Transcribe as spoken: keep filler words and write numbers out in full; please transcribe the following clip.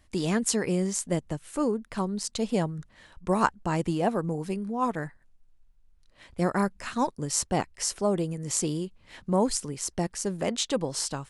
The answer is that the food comes to him, brought by the ever-moving water. There are countless specks floating in the sea, mostly specks of vegetable stuff.